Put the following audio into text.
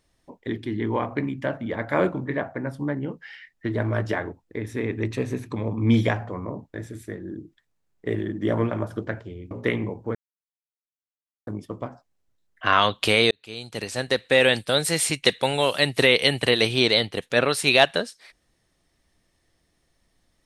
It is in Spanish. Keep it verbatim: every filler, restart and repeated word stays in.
El que llegó apenitas y acaba de cumplir apenas un año, se llama Yago. Ese, de hecho, ese es como mi gato, ¿no? Ese es el, el digamos, la mascota que tengo, pues, de mis papás. Ah, ok, ok, interesante. Pero entonces si te pongo entre, entre elegir entre perros y gatos,